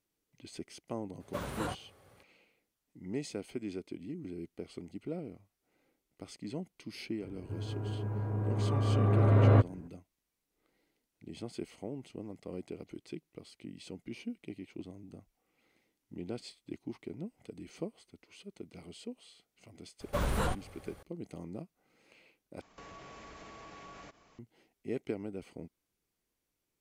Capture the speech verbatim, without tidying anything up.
de s'expandre encore plus. Mais ça fait des ateliers où vous avez personne qui pleure, parce qu'ils ont touché à leurs ressources. Donc ils sont sûrs qu'il y a quelque chose en dedans. Les gens s'effrontent souvent dans le travail thérapeutique parce qu'ils sont plus sûrs qu'il y a quelque chose en dedans. Mais là, si tu découvres que non, tu as des forces, tu as tout ça, tu as de la ressource, fantastique. Peut-être pas, mais tu en as. Et elle permet d'affronter